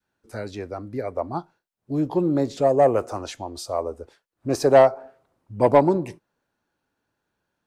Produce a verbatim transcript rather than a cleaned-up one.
tercih eden bir adama uygun mecralarla tanışmamı sağladı. Mesela babamın